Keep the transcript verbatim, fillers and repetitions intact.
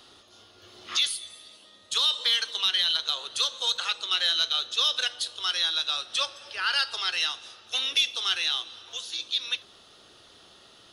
जिस जो पेड़ तुम्हारे यहाँ लगा हो, जो पौधा तुम्हारे यहाँ लगा हो, जो वृक्ष तुम्हारे यहाँ लगा हो, जो क्यारा तुम्हारे यहाँ, कुंडी तुम्हारे यहाँ, उसी की मिट्टी